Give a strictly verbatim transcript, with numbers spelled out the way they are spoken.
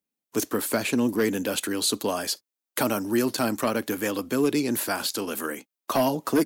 With professional-grade industrial supplies, count on real-time product availability and fast delivery. Call, click,